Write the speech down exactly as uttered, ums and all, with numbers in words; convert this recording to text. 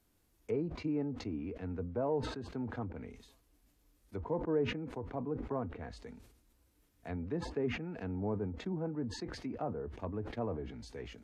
A T and T and the Bell System Companies, the Corporation for Public Broadcasting, and this station and more than two hundred sixty other public television stations.